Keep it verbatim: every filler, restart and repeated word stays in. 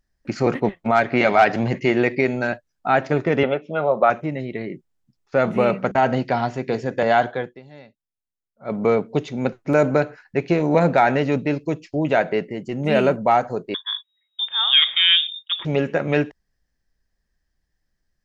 किशोर कुमार की आवाज में थी, लेकिन आजकल के रिमिक्स में वो बात ही नहीं रही। सब जी पता नहीं कहाँ से कैसे तैयार करते हैं। अब कुछ मतलब, देखिए वह गाने जो दिल को छू जाते थे, जिनमें जी। अलग बात होती, मिलता मिलता